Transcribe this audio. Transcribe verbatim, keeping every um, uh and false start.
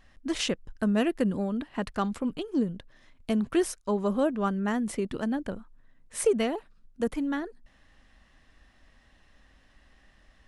The ship, American-owned, had come from England, and Chris overheard one man say to another, "See there, the thin man?